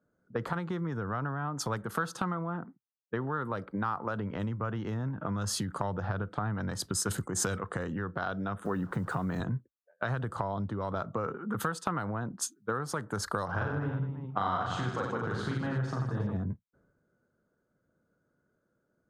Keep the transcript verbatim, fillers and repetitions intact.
they kind of gave me the runaround. So like the first time I went, they were like not letting anybody in unless you called ahead of time, and they specifically said, okay, you're bad enough where you can come in. I had to call and do all that. But the first time I went, there was like this girl ahead of me. Uh, she was like with her suite mate or something, and